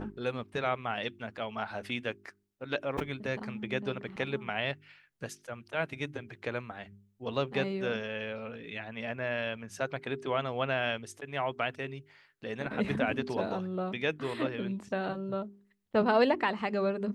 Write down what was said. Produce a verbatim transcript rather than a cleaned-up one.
لما بتلعب مع ابنك او مع حفيدك. لا الراجل ده كان بجد وانا بتكلم معاه فاستمتعت جدا بالكلام معاه والله بجد. ايوه آه، يعني انا من ساعه ما كلمت وانا وانا مستني اقعد معاه تاني لان انا حبيت ان قعدته شاء والله الله. بجد والله يا ان بنتي. شاء الله. طب هقول لك على حاجة برضه